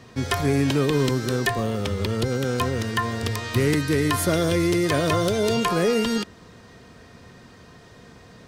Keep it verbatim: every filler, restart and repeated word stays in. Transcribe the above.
Trilokpal Jai Jai Sai Ram.